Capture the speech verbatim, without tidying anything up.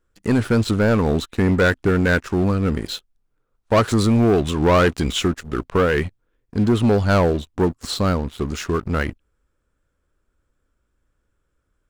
Inoffensive animals came back their natural enemies. Foxes and wolves arrived in search of their prey, and dismal howls broke the silence of the short night.